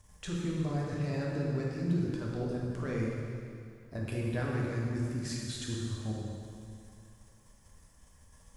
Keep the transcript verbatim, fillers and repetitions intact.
took him by the hand, and went into the temple and prayed, and came down again with Theseus to her home.